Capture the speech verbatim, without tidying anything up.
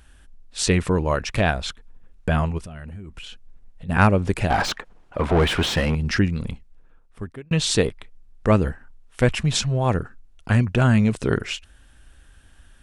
save for a large cask, bound with iron hoops. And out of the cask a voice was saying entreatingly, "For goodness sake, brother, fetch me some water. I am dying of thirst."